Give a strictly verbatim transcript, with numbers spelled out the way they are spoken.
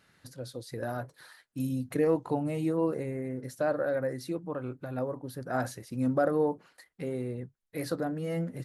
nuestra sociedad y creo con ello eh, estar agradecido por el- la labor que usted hace. Sin embargo, eh, eso también